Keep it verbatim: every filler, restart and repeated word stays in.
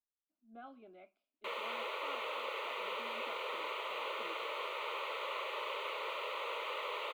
Melianic is one of five that may be injected by